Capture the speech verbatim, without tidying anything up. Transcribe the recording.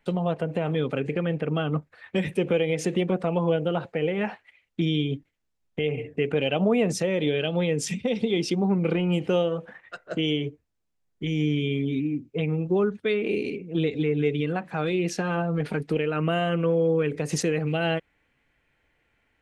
somos bastante amigos, prácticamente hermanos, este, pero en ese tiempo estábamos jugando las peleas y, este, pero era muy en serio, era muy en serio, hicimos un ring y todo, y, y en un golpe le, le, le di en la cabeza, me fracturé la mano, él casi se desmaya.